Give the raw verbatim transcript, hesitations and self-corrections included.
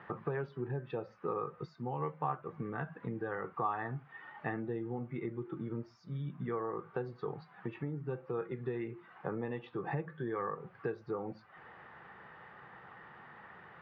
players would have just a, a smaller part of map in their client, and they won't be able to even see your test zones, which means that uh, if they uh, manage to hack to your test zones,